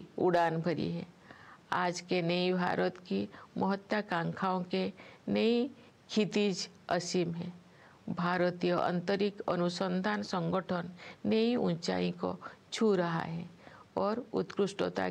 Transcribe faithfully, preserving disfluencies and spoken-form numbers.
उड़ान भरी है। आज के नई भारत की महत्वाकांक्षाओं के नई क्षितिज असीम है। भारतीय अंतरिक्ष अनुसंधान संगठन नई ऊंचाई को छू रहा है और उत्कृष्टता